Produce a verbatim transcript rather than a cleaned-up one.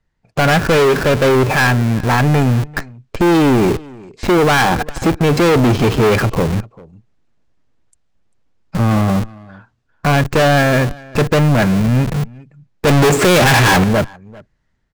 ตอนนั้นเคยเคยไปทานร้านหนึ่งที่ชื่อว่า Signature บี เค เค ครับผมอ่าอาจจะจะเป็นเหมือนเป็นบุฟเฟ่อาหารแบบ